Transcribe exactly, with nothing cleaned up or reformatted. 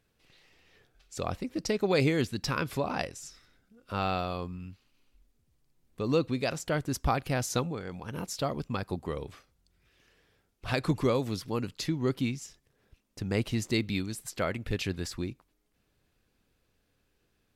So I think the takeaway here is that time flies. Um, but look, we got to start this podcast somewhere, and why not start with Michael Grove? Michael Grove was one of two rookies to make his debut as the starting pitcher this week.